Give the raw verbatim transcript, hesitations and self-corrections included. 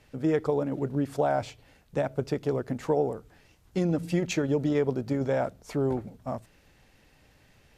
vehicle and it would reflash that particular controller. In the future, you'll be able to do that through uh,